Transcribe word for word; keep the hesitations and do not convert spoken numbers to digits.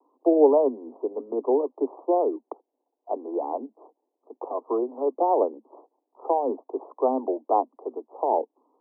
ball ends in the middle of the slope, and the ant, recovering her balance, tries to scramble back to the top.